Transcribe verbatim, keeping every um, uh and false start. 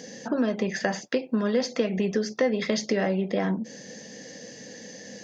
Emakumetik zazpik molestiak dituzte digestioa egitean.